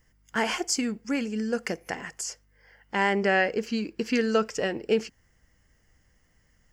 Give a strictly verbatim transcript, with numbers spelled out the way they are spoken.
I had to really look at that. And uh, if you if you looked and if